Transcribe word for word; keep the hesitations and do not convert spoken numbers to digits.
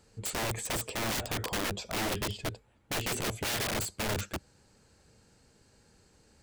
Zunächst das Kenyatta College eingerichtet, welches auf Lehrerausbildung spezialisiert ist.